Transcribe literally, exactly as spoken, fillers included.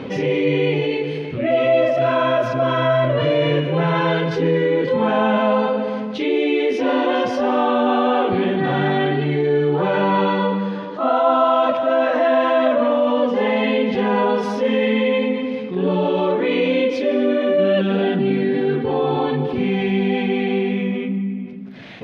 G, please as man with man to dwell. Jesus our Emmanuel. Hark the herald angels sing, glory to the newborn King.